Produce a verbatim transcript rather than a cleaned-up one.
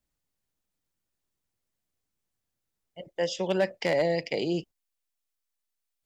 انت شغلك ك- كايه؟